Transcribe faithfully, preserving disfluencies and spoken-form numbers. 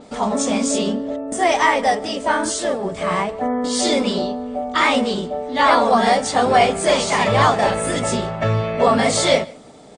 同前行。最爱的地方是舞台，是你，爱你，让我们成为最闪耀的自己。我们是